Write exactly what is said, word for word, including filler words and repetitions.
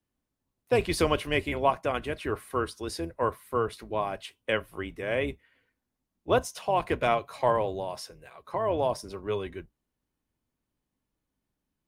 Thank you so much for making Locked On Jets your first listen or first watch every day. Let's talk about Carl Lawson now. Carl Lawson's a really good